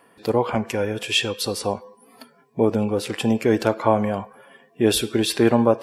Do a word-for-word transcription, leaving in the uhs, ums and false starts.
있도록 함께하여 주시옵소서. 모든 것을 주님께 의탁하오며 예수 그리스도 이름 받